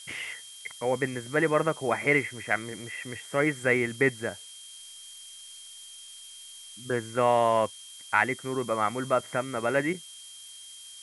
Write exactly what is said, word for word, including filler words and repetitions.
هو بالنسبه لي برضك هو حرش، مش عم مش مش سايز زي البيتزا. بالظبط. عليك نور، يبقى معمول بقى بسمنه بلدي.